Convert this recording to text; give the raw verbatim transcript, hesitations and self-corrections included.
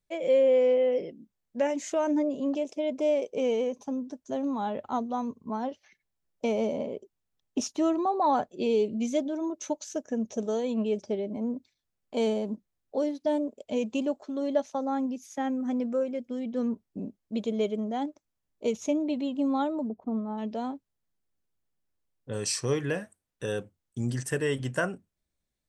e, ben şu an hani İngiltere'de e, tanıdıklarım var, ablam var. E, istiyorum ama e, vize durumu çok sıkıntılı İngiltere'nin. E, O yüzden e, dil okuluyla falan gitsem hani böyle duydum birilerinden. E, senin bir bilgin var mı bu konularda? Ee, şöyle e, İngiltere'ye giden